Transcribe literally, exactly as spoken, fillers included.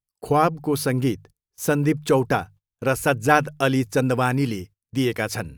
ख्वाबको सङ्गीत सन्दिप चौटा र सज्जाद अली चन्दवानीले दिएका छन्।